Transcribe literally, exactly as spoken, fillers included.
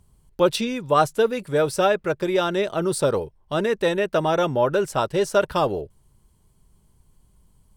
પછી, વાસ્તવિક વ્યવસાય પ્રક્રિયાને અનુસરો અને તેને તમારા મૉડલ સાથે સરખાવો.